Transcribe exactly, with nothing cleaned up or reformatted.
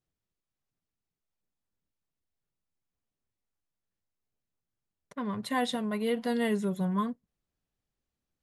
Tamam, çarşamba geri döneriz o zaman.